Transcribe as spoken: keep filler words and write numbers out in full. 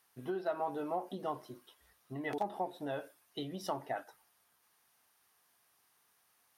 Deux amendements identiques, numéros cent trente-neuf et huit cent quatre.